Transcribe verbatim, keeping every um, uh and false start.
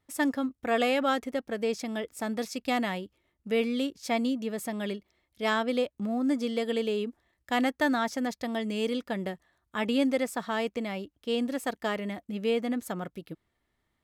സംഘം പ്രളയബാധിത പ്രദേശങ്ങൾ സന്ദർശിക്കാനായി വെള്ളി ശനി ദിവസങ്ങളിൽ രാവിലെ മൂന്ന് ജില്ലകളിലെയും കനത്ത നാശനഷ്ടങ്ങൾ നേരിൽ കണ്ട് അടിയന്തര സഹായത്തിനായി കേന്ദ്ര സർക്കാരിന് നിവേദനം സമർപ്പിക്കും